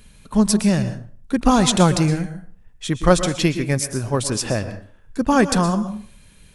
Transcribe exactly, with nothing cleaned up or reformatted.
Once again. Goodbye, Star dear. She pressed her cheek against the horse's head. Goodbye, Tom.